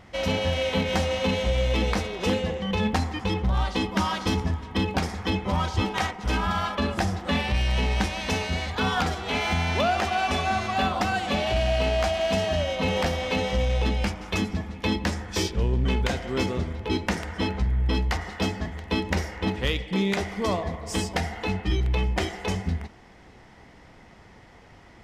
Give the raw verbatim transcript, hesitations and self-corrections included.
Across